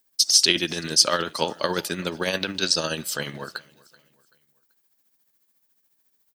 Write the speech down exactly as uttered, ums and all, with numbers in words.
stated in this article are within the random design framework.